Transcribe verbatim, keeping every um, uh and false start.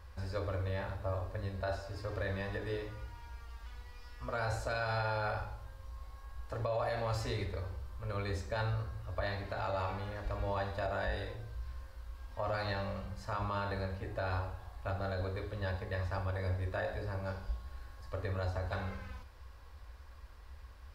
schizophrenia atau penyintas schizophrenia, jadi merasa terbawa emosi gitu, menuliskan apa yang kita alami atau mewawancarai orang yang sama dengan kita, dalam tanda kutip penyakit yang sama dengan kita, itu sangat seperti merasakan